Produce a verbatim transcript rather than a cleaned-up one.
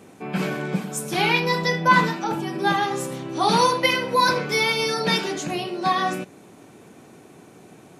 Staring at the bottom of your glass, hoping one day you'll make a dream last.